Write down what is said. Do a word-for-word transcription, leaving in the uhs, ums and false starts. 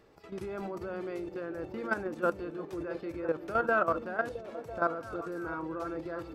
پیری مزاحم اینترنتی و نجات دو کودک گرفتار در آتش توسط ماموران گشت